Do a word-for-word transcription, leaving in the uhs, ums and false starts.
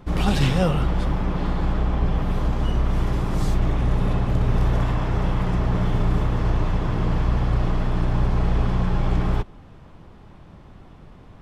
Bloody hell.